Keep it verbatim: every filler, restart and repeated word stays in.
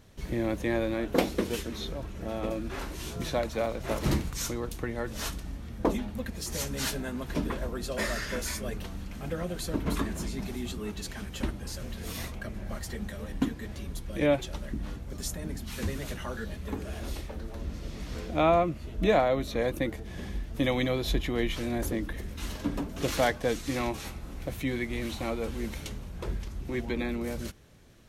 You know, at the end of the night, that's the difference. So, um, besides that, I thought we, we worked pretty hard. Do you look at the standings and then look at the, a result like this? Like, under other circumstances, you could easily just kind of chalk this up to a couple of bucks didn't go in, two good teams playing yeah. each other. But the standings, do they make it harder to do that? Um, yeah, I would say. I think, you know, we know the situation, and I think the fact that, you know, a few of the games now that we've we've been in, we haven't